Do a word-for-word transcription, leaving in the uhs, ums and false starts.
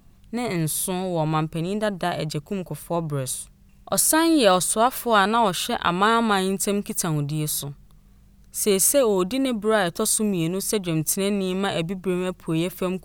ne nson wɔ ɔmanpanin dada Agyekum Kufuor berɛ so. Ɔsan yɛ ɔsoafo a na ɔhwɛ amanaman ntam kitahudie so. Seesei ɔredi ne bere a ɛtɔ so mmienu sɛ dwamtenani ma Abibirem Apueeɛ Fam